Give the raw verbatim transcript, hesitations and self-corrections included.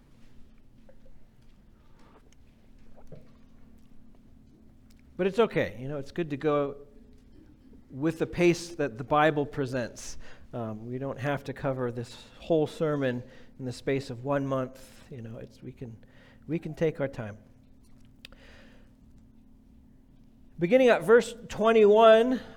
But it's okay. You know, it's good to go with the pace that the Bible presents. Um, we don't have to cover this whole sermon in the space of one month. You know, it's we can we can take our time. Beginning at verse twenty-one